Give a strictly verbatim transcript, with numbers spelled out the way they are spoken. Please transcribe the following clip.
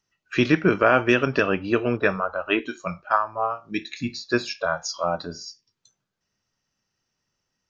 Philippe war während der Regierung der Margarete von Parma Mitglied des Staatsrates.